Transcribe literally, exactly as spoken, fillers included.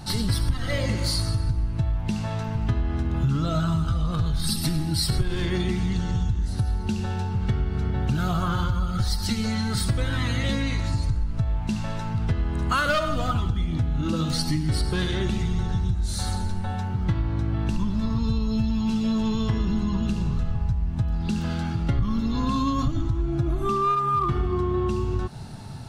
in space, lost in space, lost in space. I don't wanna be lost in space. Ooh, ooh.